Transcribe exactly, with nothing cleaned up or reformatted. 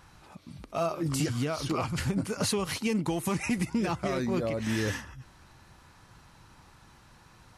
Uh, ja, ja so, so geen golfer die naweek ook. Ja, nee.